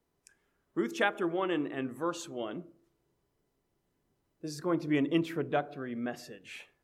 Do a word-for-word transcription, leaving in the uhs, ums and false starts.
Ruth chapter one and, and verse one. This is going to be an introductory message